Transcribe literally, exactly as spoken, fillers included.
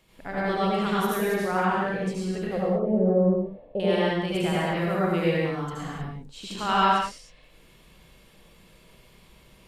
Our loving counselors brought her into the cuddling room, and they sat there for a very long time. She talked